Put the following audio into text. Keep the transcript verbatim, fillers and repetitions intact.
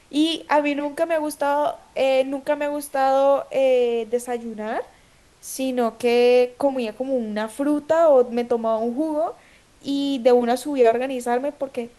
Y a mí nunca me ha gustado, eh, nunca me ha gustado eh, desayunar, sino que comía como una fruta o me tomaba un jugo y de una subía a organizarme porque